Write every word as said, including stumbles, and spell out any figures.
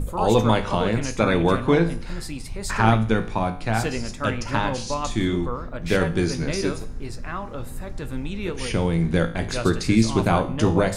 all of my clients that I work with have their podcasts attached to their business. It's showing their expertise without direct